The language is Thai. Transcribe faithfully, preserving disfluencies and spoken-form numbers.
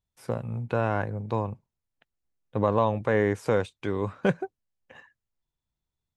ส่วนได้คุณต้นเดี๋ยวบัดลองไปเสิร์ชดู